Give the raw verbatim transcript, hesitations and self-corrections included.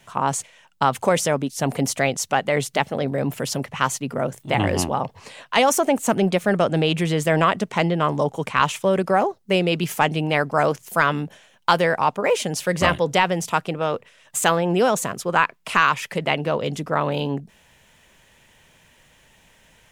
costs. Of course, there will be some constraints, but there's definitely room for some capacity growth there mm-hmm. as well. I also think something different about the majors is they're not dependent on local cash flow to grow. They may be funding their growth from other operations. For example, right. Devon's talking about selling the oil sands. Well, that cash could then go into growing